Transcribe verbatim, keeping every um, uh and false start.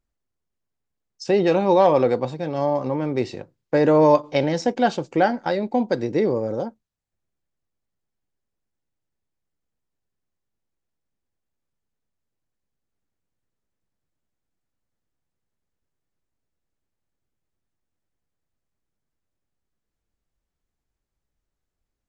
Sí, yo lo he jugado, lo que pasa es que no, no me envicia. Pero en ese Clash of Clans hay un competitivo, ¿verdad?